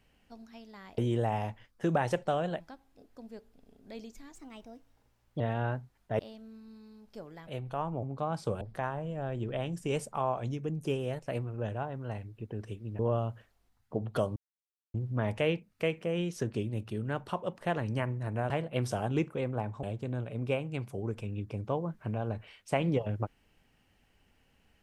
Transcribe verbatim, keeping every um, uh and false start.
Không hay là Tại vì là thứ ba sắp tới là các công việc daily task hàng ngày thôi. dạ, tại Em kiểu làm em có một có soạn cái ờ, dự án xê ét rờ ở dưới Bến Tre á, là em về đó em làm kiểu từ thiện này nè. Ờ, cũng cần, mà cái cái cái sự kiện này kiểu nó pop up khá là nhanh, thành ra thấy là em sợ anh lead của em làm không để, cho nên là em gán em phụ được càng nhiều càng tốt á, thành ra là sáng giờ